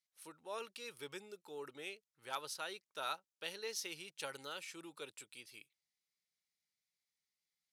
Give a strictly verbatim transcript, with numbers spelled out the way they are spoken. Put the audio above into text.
Football के विभिन्न code में व्यावसायिकता पहले से ही चढ़ना शुरू कर चुकी थी।